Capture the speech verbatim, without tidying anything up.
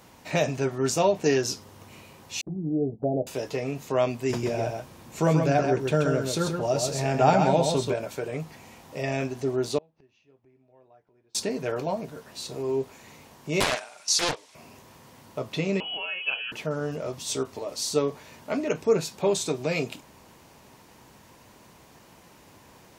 And the result is she is benefiting from the uh, from, from that, that return, return of surplus, surplus and, and I'm, I'm also, also benefiting. And the result is she'll be more likely to stay there longer. So, yeah. So, obtain a return of surplus. So, I'm going to put a, post a link